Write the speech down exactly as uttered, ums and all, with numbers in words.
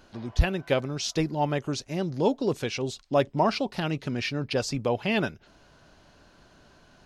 The lieutenant governor, state lawmakers, and local officials like Marshall County Commissioner Jesse Bohannon.